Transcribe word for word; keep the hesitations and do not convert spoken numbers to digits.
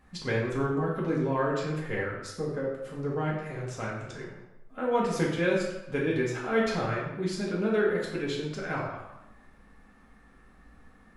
This man with a remarkably large head of hair spoke up from the right-hand side of the table. I want to suggest that it is high time we sent another expedition to Alba.